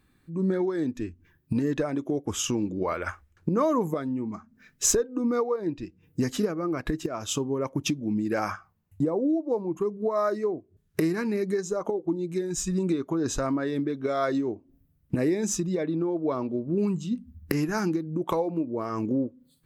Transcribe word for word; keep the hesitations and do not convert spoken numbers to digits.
Seddume w'ente n'etandika okusunguwala. N'oluvannyuma seddume w'ente yakiraba nga tekyasobola kukigumira. Yawuuba omutwe gwayo era n'egezaako okunyiga ensiri ng'ekozesa amayembe gaayo. Naye ensiri yalina obwangu bungi era ng'eddukawo mu bwangu.